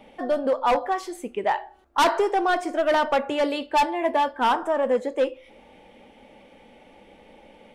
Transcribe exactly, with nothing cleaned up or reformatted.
ಅದೊಂದು ಅವಕಾಶ ಸಿಕ್ಕಿದೆ. ಅತ್ಯುತ್ತಮ ಚಿತ್ರಗಳ ಪಟ್ಟಿಯಲ್ಲಿ ಕನ್ನಡದ ಕಾಂತಾರದ ಜೊತೆ